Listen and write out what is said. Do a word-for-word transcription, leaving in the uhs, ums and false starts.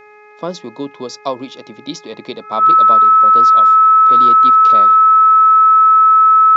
Funds will go towards outreach activities to educate the public about the importance of palliative care.